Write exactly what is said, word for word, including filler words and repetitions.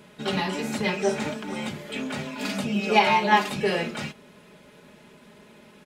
You know, just simple. Yeah, that's good.